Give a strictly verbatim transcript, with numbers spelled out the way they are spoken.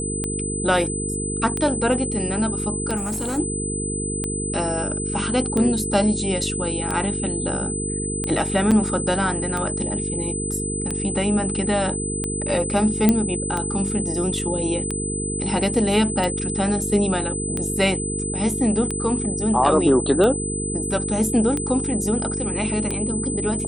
لايت، حتى لدرجة ان انا بفكر مثلا آه، في حاجة تكون نوستالجيا شوية. عارف ال- الافلام المفضلة عندنا وقت الالفينات كان في دايما كده آه، كام فيلم بيبقى كومفورت زون شوية. الحاجات اللي هي بتاعت روتانا سينما لو- بالذات بحس ان دول كومفورت زون عربي قوي. وكده. بالظبط، بحس ان دول كومفورت زون اكتر من اي حاجة تانية. انت ممكن دلوقتي